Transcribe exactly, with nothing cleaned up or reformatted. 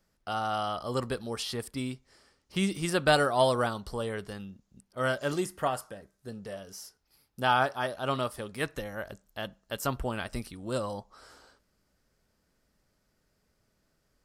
uh, a little bit more shifty. He he's a better all around player than, or at least prospect than Dez. Now I, I don't know if he'll get there at, at at some point. I think he will.